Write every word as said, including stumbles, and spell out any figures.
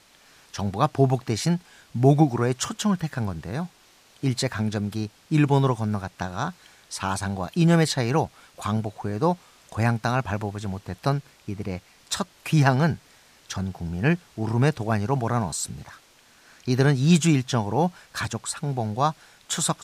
정부가 보복 대신 모국으로의 초청을 택한 건데요. 일제강점기 일본으로 건너갔다가 사상과 이념의 차이로 광복 후에도 고향 땅을 밟아보지 못했던 이들의 첫 귀향은 전 국민을 울음의 도가니로 몰아넣었습니다. 이들은 이 주 일정으로 가족 상봉과 추석